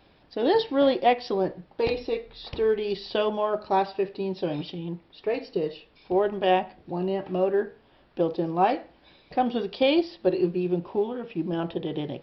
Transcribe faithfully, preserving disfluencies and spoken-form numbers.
So this really excellent, basic, sturdy Sowmore Class fifteen sewing machine, straight stitch, forward and back, one amp motor, built-in light. Comes with a case, but it would be even cooler if you mounted it in a